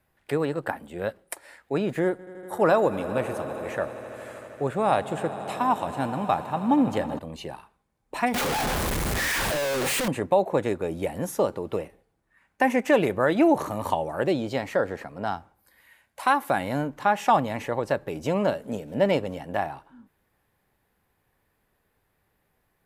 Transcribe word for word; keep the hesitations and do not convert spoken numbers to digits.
给我一个感觉，我一直后来我明白是怎么回事儿。我说啊，就是他好像能把他梦见的东西啊拍出来，呃，甚至包括这个颜色都对。但是这里边又很好玩的一件事是什么呢？他反映他少年时候在北京的你们的那个年代啊。